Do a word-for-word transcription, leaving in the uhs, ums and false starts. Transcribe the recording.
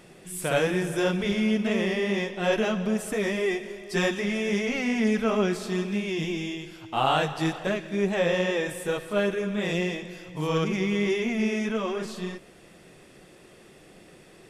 सरजमीने अरब से चली रोशनी, आज तक है सफर में वही रोशनी।